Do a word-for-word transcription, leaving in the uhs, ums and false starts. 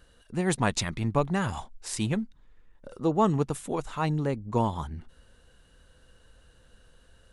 There's my champion bug now. See him? The one with the fourth hind leg gone.